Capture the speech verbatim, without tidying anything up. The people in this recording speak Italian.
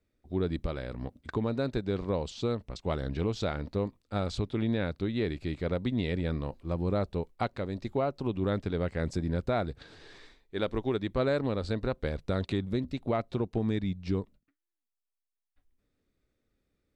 Procura di Palermo. Il comandante del R O S, Pasquale Angelo Santo, ha sottolineato ieri che i carabinieri hanno lavorato acca ventiquattro durante le vacanze di Natale e la Procura di Palermo era sempre aperta anche il ventiquattro pomeriggio.